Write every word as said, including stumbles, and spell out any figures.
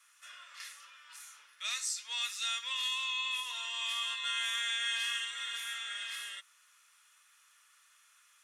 بس با زبان